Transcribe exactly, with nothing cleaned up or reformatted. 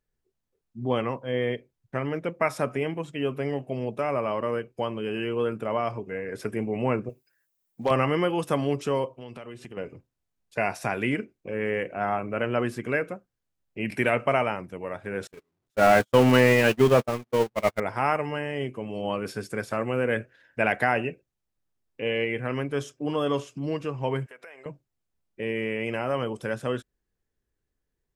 Bueno, eh, realmente pasatiempos que yo tengo como tal a la hora de cuando yo llego del trabajo, que ese tiempo muerto. Bueno, a mí me gusta mucho montar bicicleta. O sea, salir eh, a andar en la bicicleta y tirar para adelante, por así decirlo. O sea, eso me ayuda tanto para relajarme y como a desestresarme de, de la calle. Eh, y realmente es uno de los muchos hobbies que tengo. Eh, y nada, me gustaría saber.